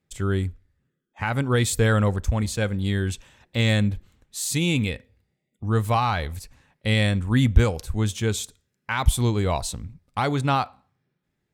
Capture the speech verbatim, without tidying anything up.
history. Haven't raced there in over twenty-seven years. And seeing it revived and rebuilt was just absolutely awesome. I was not